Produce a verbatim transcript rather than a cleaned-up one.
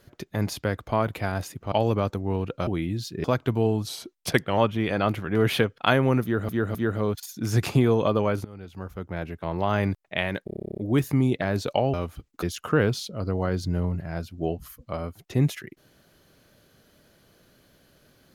and Spec podcast, all about the world of toys, collectibles, technology, and entrepreneurship. I am one of your your, your hosts, Zakil, otherwise known as Merfolk Magic Online, and with me, as all of is Chris, otherwise known as Wolf of Tin Street.